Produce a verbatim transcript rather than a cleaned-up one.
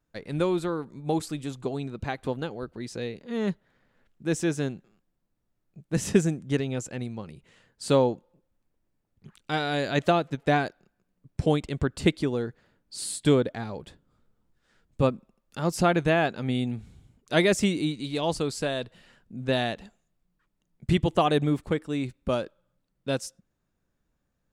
Right? And those are mostly just going to the Pac twelve network where you say, eh, this isn't this isn't getting us any money. So I, I thought that that point in particular stood out. But outside of that, I mean, I guess he, he also said that people thought it'd move quickly, but that's